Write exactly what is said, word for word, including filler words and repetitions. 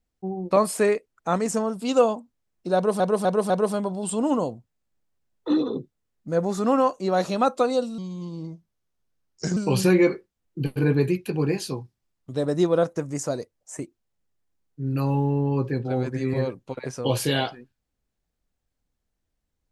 Uh, Entonces, a mí se me olvidó y la profe, la profe, la profe, la profe me puso un uno. Me puso un uno y bajé más todavía el, O sea el- que repetiste por eso. Repetí por artes visuales. Sí, No te puedo repetí creer. por, por O eso. sea, Sí.